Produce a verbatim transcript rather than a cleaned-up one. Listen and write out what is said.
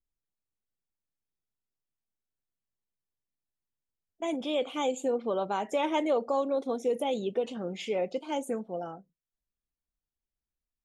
那你这也太幸福了吧！竟然还能有高中同学在一个城市，这太幸福了。